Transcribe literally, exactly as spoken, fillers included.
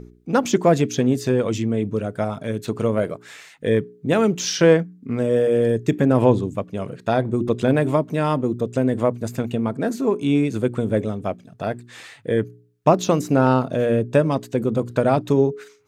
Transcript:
Na przykładzie pszenicy, ozimej, buraka cukrowego. Miałem trzy typy nawozów wapniowych. Tak? Był to tlenek wapnia, był to tlenek wapnia z tlenkiem magnezu i zwykły węglan wapnia. Tak? Patrząc na temat tego doktoratu,